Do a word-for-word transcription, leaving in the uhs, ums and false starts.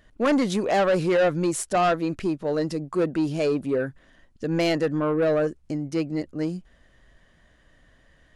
When did you ever hear of me starving people into good behavior?" demanded Marilla indignantly.